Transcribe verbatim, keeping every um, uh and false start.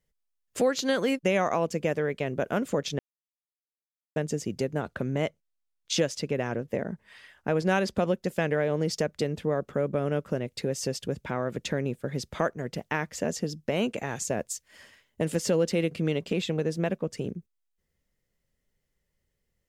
Fortunately, they are all together again, but unfortunately, offenses he did not commit just to get out of there. I was not his public defender. I only stepped in through our pro bono clinic to assist with power of attorney for his partner to access his bank assets and facilitated communication with his medical team.